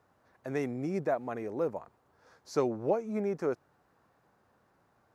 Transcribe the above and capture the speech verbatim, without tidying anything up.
and they need that money to live on. So what you need to